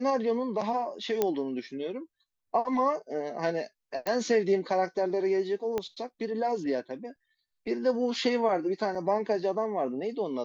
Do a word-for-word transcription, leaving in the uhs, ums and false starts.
senaryonun daha şey olduğunu düşünüyorum. Ama e, hani en sevdiğim karakterlere gelecek olursak biri Lazia tabii. Bir de bu şey vardı. Bir tane bankacı adam vardı. Neydi onun